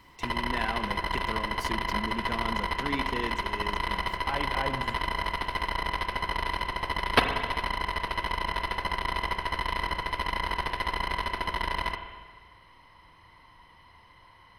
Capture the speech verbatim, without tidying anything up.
team now, and they get their own suits and minicons. Like three kids is enough. I, I